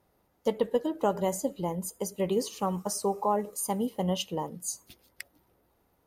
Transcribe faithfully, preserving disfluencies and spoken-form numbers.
The typical progressive lens is produced from a so-called semi-finished lens.